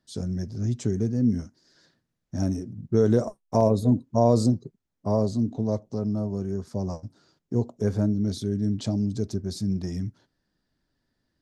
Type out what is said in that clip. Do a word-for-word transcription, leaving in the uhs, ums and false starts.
Sosyal medyada hiç öyle demiyor. Yani böyle ağzın ağzın ağzın kulaklarına varıyor falan. Yok efendime söyleyeyim Çamlıca Tepesi'ndeyim.